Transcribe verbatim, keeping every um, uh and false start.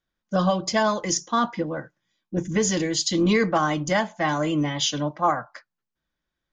The hotel is popular with visitors to nearby Death Valley National Park.